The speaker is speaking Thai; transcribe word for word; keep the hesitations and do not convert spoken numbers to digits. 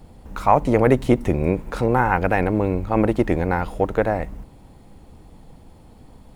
เขาจะยังไม่ได้คิดถึงข้างหน้าก็ได้นะมึงเขาไม่ได้คิดถึงอนาคตก็ได้